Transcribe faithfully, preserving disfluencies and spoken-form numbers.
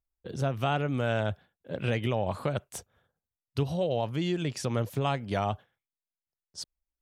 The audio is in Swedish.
så här värmereglaget, då har vi ju liksom en flagga